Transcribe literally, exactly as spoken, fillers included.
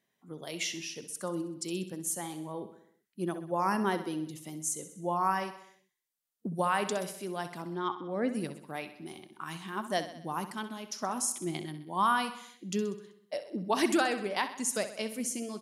relationships, going deep and saying, well, you know, why am I being defensive? Why, why do I feel like I'm not worthy of great men? I have that. Why can't I trust men? And why do, why do I react this way every single